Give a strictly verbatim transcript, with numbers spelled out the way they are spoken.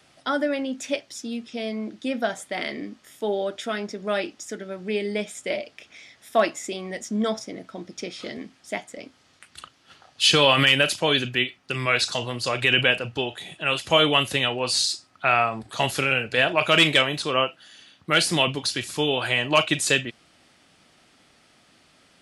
Are there any tips you can give us then for trying to write sort of a realistic fight scene that's not in a competition setting? Sure. I mean, that's probably the big, the most compliments I get about the book, and it was probably one thing I was um, confident about. Like, I didn't go into it. I, most of my books beforehand, like you'd said before,